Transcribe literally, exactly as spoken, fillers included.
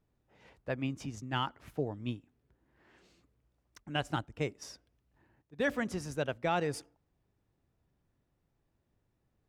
That means he's not for me. And that's not the case. The difference is, is that if God is